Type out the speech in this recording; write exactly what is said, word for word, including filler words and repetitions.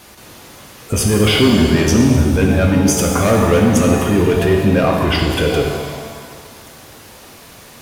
Es wäre schön gewesen, wenn Herr Minister Carlgren seine Prioritäten mehr abgestuft hätte.